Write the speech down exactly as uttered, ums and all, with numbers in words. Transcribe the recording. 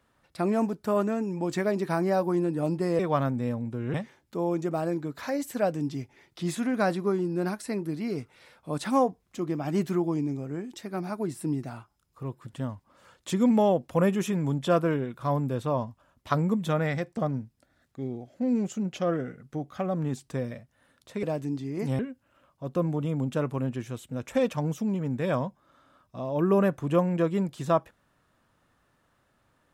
작년부터는 뭐 제가 이제 강의하고 있는 연대에 관한 내용들 네? 또 이제 많은 그 카이스트라든지 기술을 가지고 있는 학생들이 어, 창업 쪽에 많이 들어오고 있는 거를 체감하고 있습니다. 그렇군요. 지금 뭐 보내주신 문자들 가운데서 방금 전에 했던 그 홍순철 북 칼럼니스트의 책이라든지 예. 어떤 분이 문자를 보내주셨습니다. 최정숙님인데요. 어, 언론의 부정적인 기사